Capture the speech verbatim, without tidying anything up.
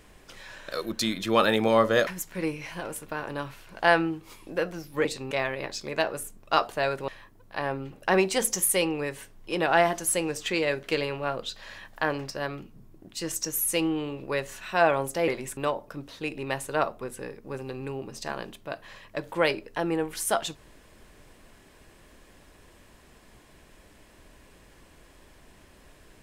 Uh, do, you, do you want any more of it? That was pretty, that was about enough. Um, that was written Gary, actually. That was up there with one. Um, I mean, just to sing with, you know, I had to sing this trio with Gillian Welch, and um, just to sing with her on stage, really, not completely mess it up, was a was an enormous challenge. But a great, I mean, a, such a